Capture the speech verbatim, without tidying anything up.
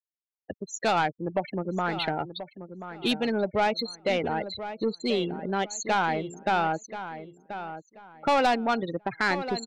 at the sky from the bottom of the mine shaft. Even in the brightest daylight, you'll see a night sky and stars. Coraline wondered if the hand could